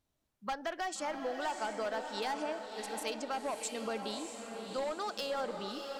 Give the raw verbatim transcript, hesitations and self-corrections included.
बंदरगाह शहर मोंगला का दौरा किया है? तो इसका सही जवाब है ऑप्शन नंबर डी, दोनों ए और बी।